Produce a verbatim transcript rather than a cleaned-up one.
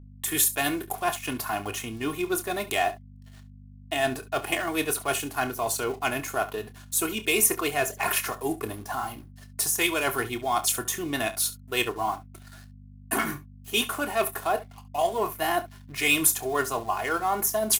to spend question time, which he knew he was going to get. And apparently this question time is also uninterrupted. So he basically has extra opening time to say whatever he wants for two minutes later on. He could have cut all of that James Towar's a liar nonsense